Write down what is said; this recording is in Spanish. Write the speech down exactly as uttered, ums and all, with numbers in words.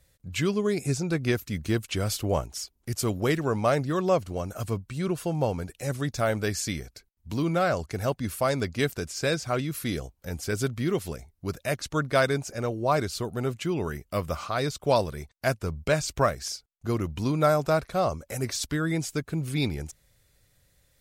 Jewelry isn't a gift you give just once. It's a way to remind your loved one of a beautiful moment every time they see it. Blue Nile can help you find the gift that says how you feel and says it beautifully, with expert guidance and a wide assortment of jewelry of the highest quality at the best price. Go to Blue Nile dot com and experience the convenience.